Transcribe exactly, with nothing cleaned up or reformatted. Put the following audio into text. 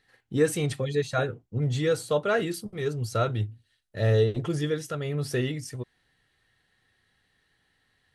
E assim, a gente pode deixar um dia só pra isso mesmo, sabe? É, inclusive, eles também, não sei se